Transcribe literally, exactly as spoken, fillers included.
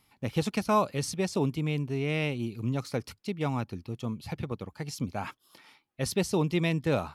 네, 계속해서 에스비에스 온디맨드의 이 음력설 특집 영화들도 좀 살펴보도록 하겠습니다. 에스비에스 온디맨드